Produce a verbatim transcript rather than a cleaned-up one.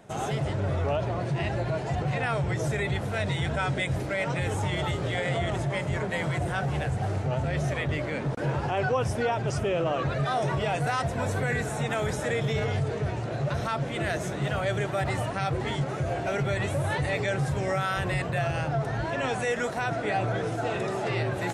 Sitting. Right. And, you know, it's really funny. You can make friends, you will enjoy, you will spend your day with happiness. Right. So it's really good. And what's the atmosphere like? Oh, yeah, the atmosphere is, you know, it's really happiness. You know, everybody's happy, everybody's eager to run, and, uh, you know, they look happy as you see.